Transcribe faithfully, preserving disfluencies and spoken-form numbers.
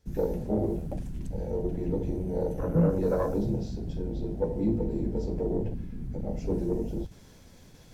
Going forward, uh, we'll be looking uh, primarily at our business in terms of what we believe as a board, and I'm sure the auditors